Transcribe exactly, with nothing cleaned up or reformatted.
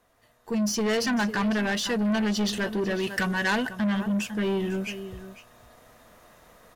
Coincideix amb la cambra baixa d'una legislatura bicameral en alguns països.